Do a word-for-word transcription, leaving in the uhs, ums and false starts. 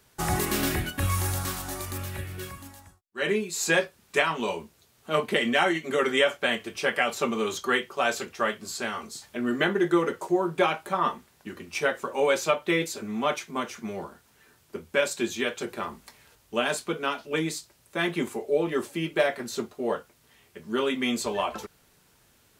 Ready, set, download. Okay, now you can go to the F-Bank to check out some of those great classic Triton sounds. And remember to go to Korg dot com. You can check for O S updates and much, much more. The best is yet to come. Last but not least, thank you for all your feedback and support. It really means a lot to me.